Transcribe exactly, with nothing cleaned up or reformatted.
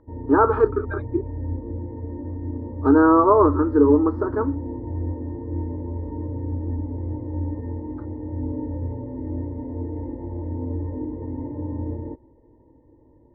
يا بحب البركة. انا اه هنزل اول ما الساعة كم؟